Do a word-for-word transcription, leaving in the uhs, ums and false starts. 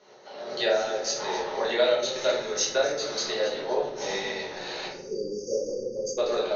Ya este, por llegar al hospital universitario, si no es que ya llegó, eh, a las cuatro de la